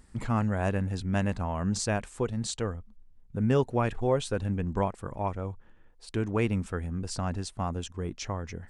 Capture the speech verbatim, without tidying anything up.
Conrad and his men-at-arms sat foot in stirrup. The milk-white horse that had been brought for Otto stood waiting for him beside his father's great charger.